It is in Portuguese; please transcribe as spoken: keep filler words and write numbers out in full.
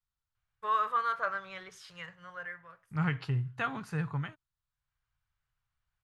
Vou, eu vou anotar na minha listinha no Letterboxd. Ok. Tem algum que você recomenda?